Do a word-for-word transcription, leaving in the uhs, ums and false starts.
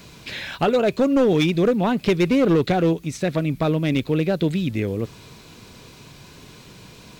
Allora, e con noi dovremmo anche vederlo, caro Stefano Impallomeni, collegato video.